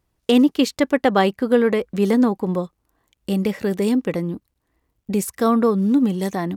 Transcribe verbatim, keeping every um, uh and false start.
എനിക്ക് ഇഷ്ടപ്പെട്ട ബൈക്കുകളുടെ വില നോക്കുമ്പോ എൻറെ ഹൃദയം പിടഞ്ഞു. ഡിസ്കൗണ്ട് ഒന്നുമില്ലതാനും.